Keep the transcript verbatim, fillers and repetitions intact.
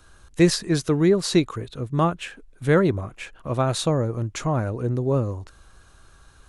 This is the real secret of much, very much, of our sorrow and trial in the world.